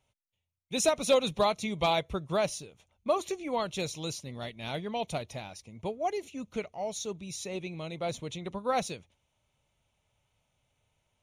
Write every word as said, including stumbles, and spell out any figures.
This episode is brought to you by Progressive. Most of you aren't just listening right now, you're multitasking. But what if you could also be saving money by switching to Progressive?